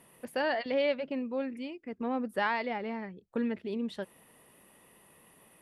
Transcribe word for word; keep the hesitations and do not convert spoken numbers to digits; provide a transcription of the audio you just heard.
بس أنا اللي هي بيكن بول دي كانت ماما بتزعق لي عليها كل ما تلاقيني مش